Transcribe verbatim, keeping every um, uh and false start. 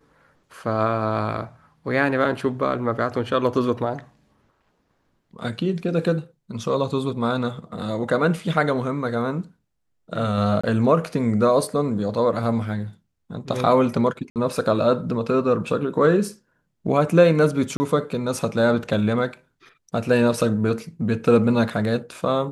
ف ويعني بقى نشوف بقى المبيعات وإن شاء الله تظبط معانا. اكيد كده كده ان شاء الله تظبط معانا. آه وكمان في حاجة مهمة كمان. آه الماركتينج ده اصلا بيعتبر اهم حاجة. انت حاول تماركت لنفسك على قد ما تقدر بشكل كويس، وهتلاقي الناس بتشوفك، الناس هتلاقيها بتكلمك، هتلاقي نفسك بيطل- بيطلب منك حاجات،